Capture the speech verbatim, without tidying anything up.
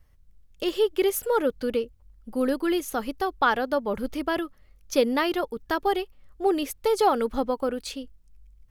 ଏହି ଗ୍ରୀଷ୍ମ ଋତୁରେ ଗୁଳୁଗୁଳି ସହିତ ପାରଦ ବଢ଼ୁଥିବାରୁ ଚେନ୍ନାଇର ଉତ୍ତାପରେ ମୁଁ ନିସ୍ତେଜ ଅନୁଭବ କରୁଛି।